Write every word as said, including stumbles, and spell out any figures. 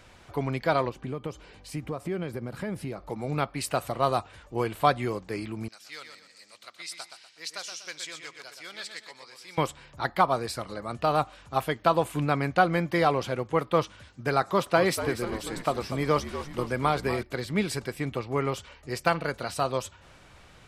Comunicar a los pilotos situaciones de emergencia, como una pista cerrada o el fallo de iluminación en, en otra pista. Esta suspensión de operaciones, que como decimos acaba de ser levantada, ha afectado fundamentalmente a los aeropuertos de la costa este de los Estados Unidos, donde más de tres mil setecientos vuelos están retrasados